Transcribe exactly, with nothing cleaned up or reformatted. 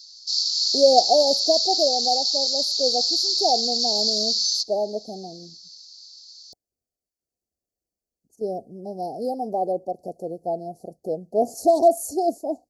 Io eh, scappo che devo andare a fare la spesa. Ci sentiamo domani? Sperando che non... Sì, vabbè, io non vado al parchetto dei cani nel frattempo. Cioè, sì.